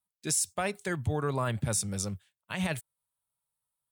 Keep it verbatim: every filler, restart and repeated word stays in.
Despite their borderline pessimism, I had